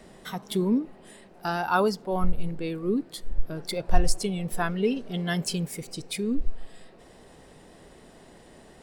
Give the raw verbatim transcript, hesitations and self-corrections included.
Khartoum. Uh, I was born in Beirut uh, to a Palestinian family in nineteen fifty-two.